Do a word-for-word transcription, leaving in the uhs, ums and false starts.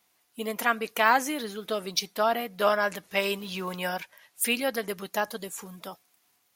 In entrambi i casi risultò vincitore Donald Payne junior, figlio del deputato defunto.